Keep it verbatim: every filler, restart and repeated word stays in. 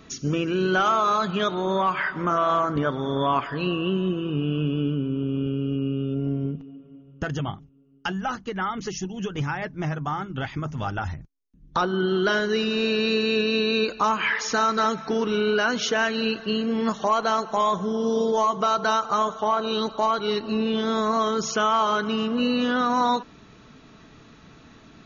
بسم الله الرحمن الرحیم۔ तर्जमा, अल्लाह के नाम से शुरू जो निहायत मेहरबान रहमत वाला है। अल्लज़ी अहसन कुल्ल शैइन खलक़हु व बदअ खल्क़ल इंसानी